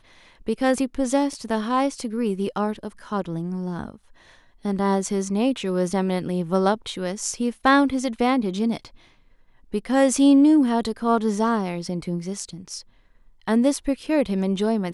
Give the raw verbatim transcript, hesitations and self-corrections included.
because he possessed to the highest degree the art of coddling love, and as his nature was eminently voluptuous, he found his advantage in it, because he knew how to call desires into existence, and this procured him enjoyment